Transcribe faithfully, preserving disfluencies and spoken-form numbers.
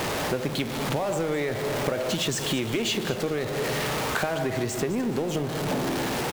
Это такие базовые практические вещи, которые каждый христианин должен